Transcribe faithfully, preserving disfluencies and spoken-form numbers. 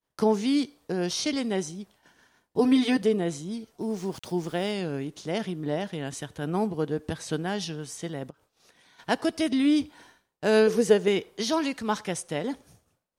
qu'on vit euh, chez les nazis, au milieu des nazis, où vous retrouverez euh, Hitler, Himmler et un certain nombre de personnages euh, célèbres. À côté de lui, euh, vous avez Jean-Luc Marcastel,